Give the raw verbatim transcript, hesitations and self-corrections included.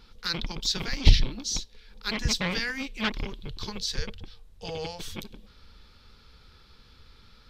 and observations, and this very important concept of